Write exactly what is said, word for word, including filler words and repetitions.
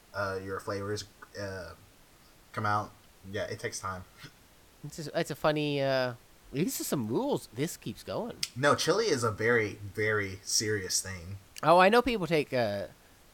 uh, your flavors uh, come out. Yeah, it takes time. It's just, it's a funny. Uh, these are some rules. This keeps going. No, chili is a very very serious thing. Oh, I know people take uh,